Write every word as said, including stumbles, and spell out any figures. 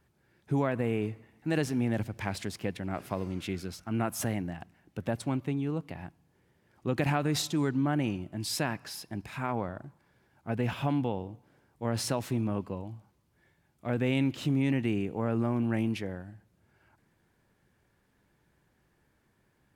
Who are they? And that doesn't mean that if a pastor's kids are not following Jesus. I'm not saying that. But that's one thing you look at. Look at how they steward money and sex and power. Are they humble or a selfie mogul? Are they in community or a lone ranger?